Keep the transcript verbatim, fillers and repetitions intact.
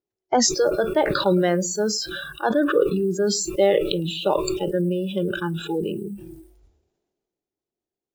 As the attack commences, other road users stare in shock at the mayhem unfolding.